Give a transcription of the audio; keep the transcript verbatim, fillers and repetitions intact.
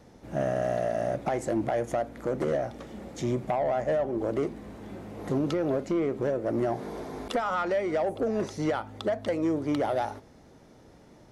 誒拜神拜佛嗰啲啊，紙包啊香嗰啲，總之我知佢係咁樣。家下咧有公事啊，一定要去入噶。